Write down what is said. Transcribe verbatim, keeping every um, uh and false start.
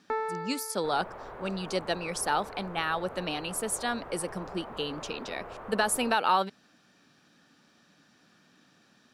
used to look when you did them yourself, and now with the Mani system is a complete game changer. The best thing about all of